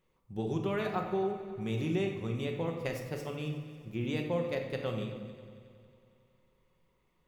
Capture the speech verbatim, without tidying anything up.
বহুতৰে আকৌ মেলিলে ঘৈণীয়েকৰ খেচখেচনি গিৰিয়েকৰ কেটকেটনি